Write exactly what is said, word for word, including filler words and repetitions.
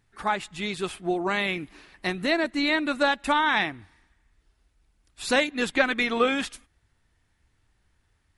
Christ Jesus will reign. And then at the end of that time, Satan is going to be loosed